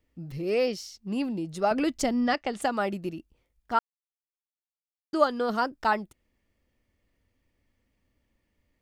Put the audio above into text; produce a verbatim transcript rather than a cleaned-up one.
ಭೇಷ್! ನೀವ್ ನಿಜ್ವಾಗ್ಲೂ ಚೆನ್ನಾಗ್ ಕೆಲ್ಸ ಮಾಡಿದೀರಿ. ಕಾರು ನಿಮ್ದು ಅನ್ನೋ ಹಾಗ್ ಕಾಣ್ತಿದೆ.